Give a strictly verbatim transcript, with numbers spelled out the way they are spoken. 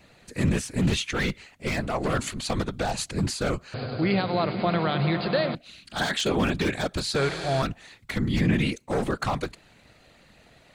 in this industry and uh, learn from some of the best. And so we have a lot of fun around here today. I actually want to do an episode on community over competition.